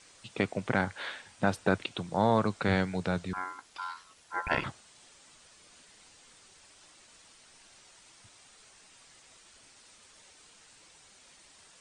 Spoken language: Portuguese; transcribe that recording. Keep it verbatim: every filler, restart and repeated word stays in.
que quer comprar na cidade que tu mora, ou quer mudar de... Aí.